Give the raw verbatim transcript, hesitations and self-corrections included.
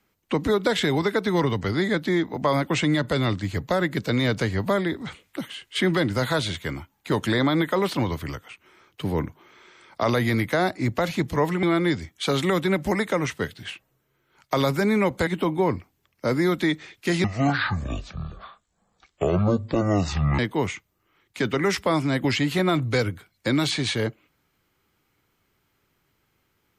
Το οποίο εντάξει, εγώ δεν κατηγορώ το παιδί, γιατί ο Παναθηναϊκός εννιά πέναλτι είχε πάρει και τα εννιά τα είχε βάλει. Εντάξει, συμβαίνει, θα χάσει και ένα. Και ο Κλέιμαν είναι καλός τερματοφύλακας του Βόλου. Αλλά γενικά υπάρχει πρόβλημα με τον Ιωαννίδη. Σας λέω ότι είναι πολύ καλός παίκτης. Αλλά δεν είναι ο παίκτης των γκολ. Δηλαδή ότι και έχει. Αν ο Παναθηναϊκός. Και το λέω στους Παναθηναϊκούς, είχε έναν Μπέργκ, ένα Σισε.